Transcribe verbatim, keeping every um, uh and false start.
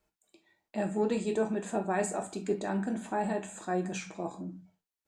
Er wurde jedoch mit Verweis auf die Gedankenfreiheit freigesprochen.